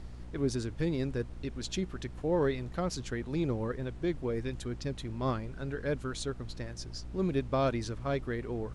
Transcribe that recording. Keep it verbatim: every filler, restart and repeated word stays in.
It was his opinion that it was cheaper to quarry and concentrate lean ore in a big way than to attempt to mine, under adverse circumstances, limited bodies of high-grade ore.